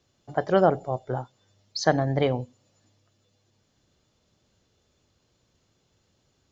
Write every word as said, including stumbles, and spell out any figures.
El patró del poble, sant Andreu.